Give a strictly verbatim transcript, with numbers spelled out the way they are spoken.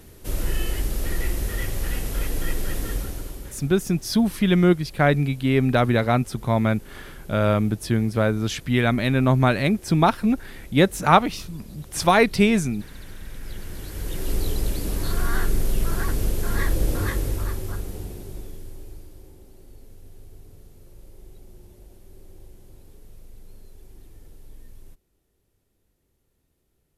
Es ist ein bisschen zu viele Möglichkeiten gegeben, da wieder ranzukommen, ähm, beziehungsweise das Spiel am Ende nochmal eng zu machen. Jetzt habe ich zwei Thesen.